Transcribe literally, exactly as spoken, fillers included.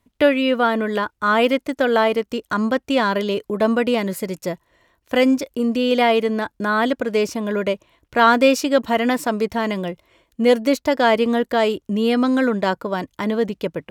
വിട്ടൊഴിയുവാനുള്ള ആയിരത്തിതൊള്ളായിരത്തിഅമ്പത്തിയാറിലെ ഉടമ്പടി അനുസരിച്ച്, ഫ്രഞ്ച് ഇന്ത്യയിലായിരുന്ന നാല് പ്രദേശങ്ങളുടെ പ്രാദേശികഭരണ സംവിധാനങ്ങൾ നിർദ്ദിഷ്ടകാര്യങ്ങൾക്കായി നിയമങ്ങളുണ്ടാക്കുവാൻ അനുവദിക്കപ്പെട്ടു.